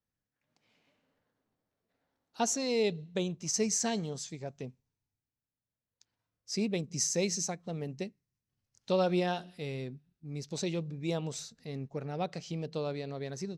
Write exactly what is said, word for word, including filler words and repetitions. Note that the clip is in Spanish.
Hace veintiséis años, fíjate, sí, veintiséis exactamente, todavía eh, mi esposa y yo vivíamos en Cuernavaca, Jime todavía no había nacido,